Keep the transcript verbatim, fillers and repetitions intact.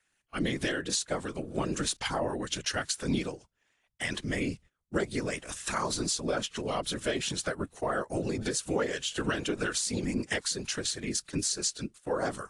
I may there discover the wondrous power which attracts the needle, and may regulate a thousand celestial observations that require only this voyage to render their seeming eccentricities consistent forever.